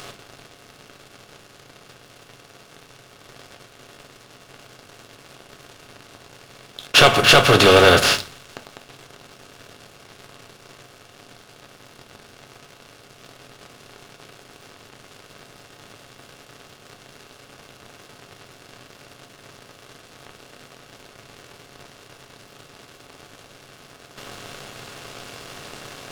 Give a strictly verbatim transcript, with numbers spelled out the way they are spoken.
Chopper, Chopper diyorlar, evet.